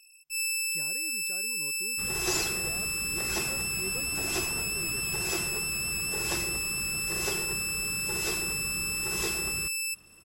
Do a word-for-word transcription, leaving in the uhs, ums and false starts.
ક્યારેય વિચાર્યું નહોતું કે કેબલ ટીવી સ્થાન લઈ લેશે.